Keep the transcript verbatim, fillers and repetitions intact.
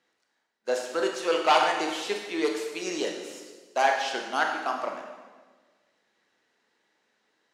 The spiritual cognitive shift you experience, that should not be compromised.